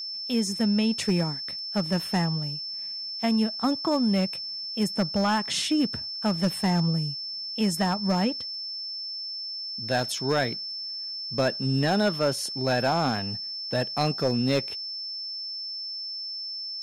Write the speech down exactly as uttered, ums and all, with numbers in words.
is the matriarch of the family, and your Uncle Nick is the black sheep of the family. Is that right? That's right. But none of us let on that Uncle Nick